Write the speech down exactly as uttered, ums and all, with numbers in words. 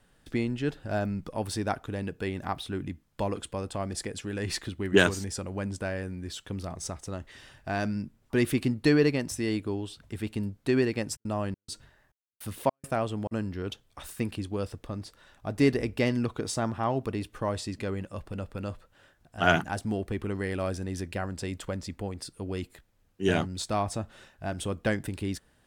be injured. Um, but obviously that could end up being absolutely bollocks by the time this gets released, because we're recording yes. this on a Wednesday and this comes out on Saturday. Um, but if he can do it against the Eagles, if he can do it against the Niners for five thousand one hundred, I think he's worth a punt. I did again look at Sam Howell, but his price is going up and up and up. Um, uh, as more people are realising he's a guaranteed twenty points a week yeah. um, starter. Um, so I don't think he's